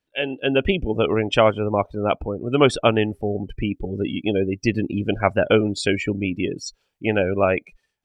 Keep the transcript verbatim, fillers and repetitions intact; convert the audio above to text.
and and the people that were in charge of the marketing at that point were the most uninformed people that, you, you know, they didn't even have their own social medias, you know, like